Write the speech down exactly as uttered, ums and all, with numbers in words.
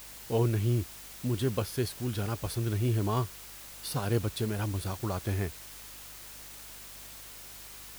ओह नहीं, मुझे बस से स्कूल जाना पसंद नहीं है माँ। सारे बच्चे मेरा मजाक उड़ाते हैं।